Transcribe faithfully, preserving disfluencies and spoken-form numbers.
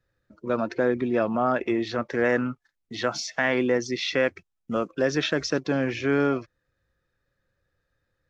vraiment très régulièrement et j'entraîne, j'enseigne les échecs. Donc, les échecs, c'est un jeu